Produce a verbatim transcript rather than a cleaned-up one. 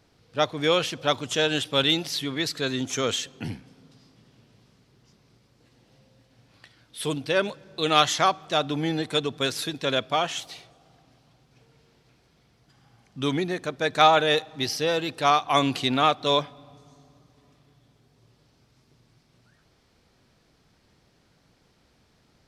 Preacuvioși și preacucernici părinți, iubiți credincioși, suntem în a șaptea duminică după Sfintele Paști, duminică pe care Biserica a închinat-o